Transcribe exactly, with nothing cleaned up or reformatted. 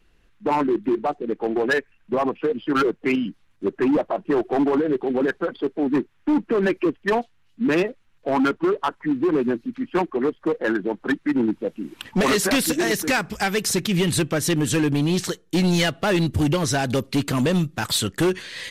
dans le débat que les Congolais doivent faire sur leur pays. Le pays appartient aux Congolais, les Congolais peuvent se poser toutes les questions, mais on ne peut accuser les institutions que lorsqu'elles ont pris une initiative. Mais est-ce que, est-ce qu'avec ce qui vient de se passer, monsieur le ministre, il n'y a pas une prudence à adopter quand même, parce que